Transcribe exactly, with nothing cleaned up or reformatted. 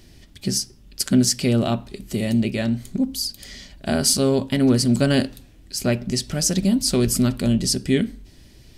because it's gonna scale up at the end again. Whoops. Uh, so anyways, I'm gonna select this preset again, so it's not gonna disappear.